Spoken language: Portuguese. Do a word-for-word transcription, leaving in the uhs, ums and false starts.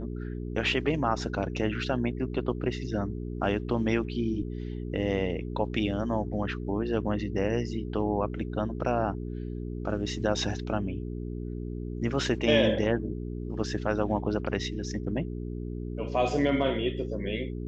eu achei bem massa, cara, que é justamente o que eu tô precisando. Aí eu tô meio que é, copiando algumas coisas, algumas ideias e tô aplicando pra, pra ver se dá certo pra mim. E você tem É, ideia? Você faz alguma coisa parecida assim também? eu faço a minha marmita também.